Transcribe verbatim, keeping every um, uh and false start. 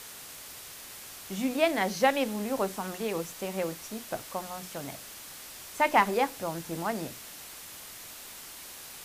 Julienne n'a jamais voulu ressembler aux stéréotypes conventionnels. Sa carrière peut en témoigner.